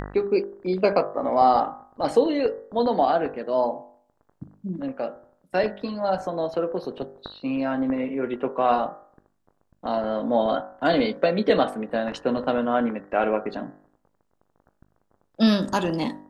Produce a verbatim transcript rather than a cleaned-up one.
結局言いたかったのは、まあそういうものもあるけど、うんなんか最近はその、それこそちょっと深夜アニメ寄りとか、あの、もうアニメいっぱい見てますみたいな人のためのアニメってあるわけじゃん。うん、あるね。